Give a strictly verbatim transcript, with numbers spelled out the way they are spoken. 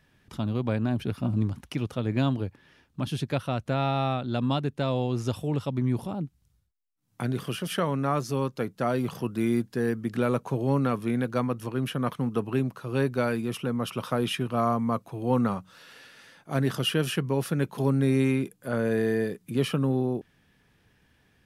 אני רואה בעיניים שלך, אני מתקיל אותך לגמרי. משהו שככה אתה למדת או זכור לך במיוחד? אני חושב שהעונה הזאת הייתה ייחודית בגלל הקורונה, והנה גם הדברים שאנחנו מדברים כרגע, יש להם השלכה ישירה מהקורונה. אני חושב שבאופן עקרוני, יש לנו